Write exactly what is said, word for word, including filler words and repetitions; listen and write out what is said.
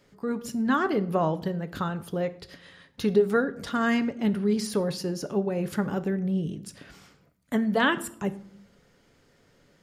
groups not involved in the conflict to divert time and resources away from other needs. And that's, I